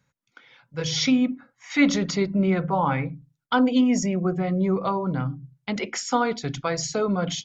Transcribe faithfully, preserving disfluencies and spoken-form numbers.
The sheep fidgeted nearby, uneasy with their new owner and excited by so much